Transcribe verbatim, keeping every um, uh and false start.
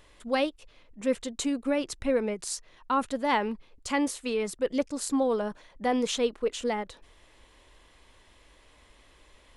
wake drifted two great pyramids, after them ten spheres but little smaller than the shape which led.